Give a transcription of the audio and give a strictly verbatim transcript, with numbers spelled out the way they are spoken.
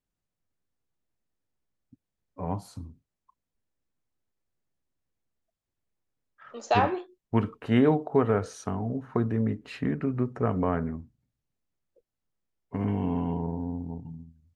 Nossa. Não Por, sabe? por que o coração foi demitido do trabalho? Hum,